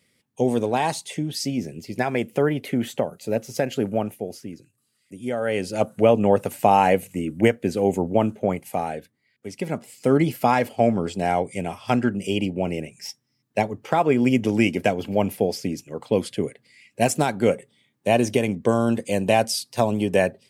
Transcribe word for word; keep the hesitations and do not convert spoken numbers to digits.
Over the last two seasons, he's now made thirty-two starts, so that's essentially one full season. The E R A is up well north of five. The whip is over one point five. He's given up thirty-five homers now in one hundred eighty-one innings. That would probably lead the league if that was one full season or close to it. That's not good. That is getting burned, and that's telling you that